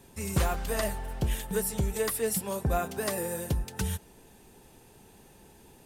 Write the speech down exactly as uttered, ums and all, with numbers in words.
Wetin you dey face more babe.